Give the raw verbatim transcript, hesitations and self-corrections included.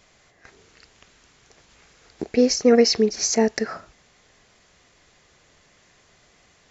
песни восьмидесятых